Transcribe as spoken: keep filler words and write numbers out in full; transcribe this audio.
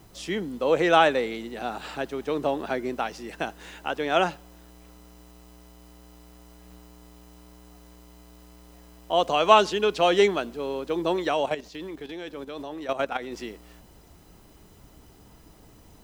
選唔到希拉里啊做總統係件大事啊！仲有咧，哦，台灣選到蔡英文做總統，又係選佢選佢做總統，又係大件事。